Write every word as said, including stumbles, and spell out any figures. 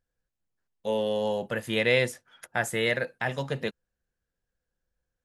¿O prefieres hacer algo que te